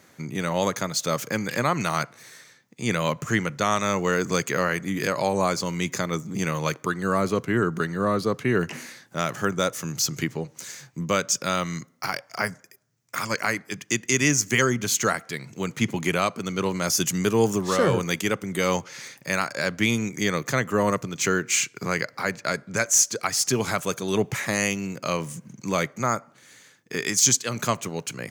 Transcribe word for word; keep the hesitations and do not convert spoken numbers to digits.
you know, all that kind of stuff. And and I'm not, you know, a prima donna where like, all right, all eyes on me kind of, you know, like bring your eyes up here, bring your eyes up here. Uh, I've heard that from some people, but um, I, I, I like I it, it, it is very distracting when people get up in the middle of a message, middle of the row, sure. and they get up and go. And I, I being, you know, kind of growing up in the church, like I, I that's I still have like a little pang of like not. It's just uncomfortable to me.